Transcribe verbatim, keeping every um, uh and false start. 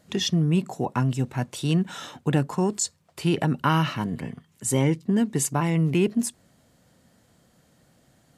optischen Mikroangiopathien oder kurz T M A handeln, seltene, bisweilen lebens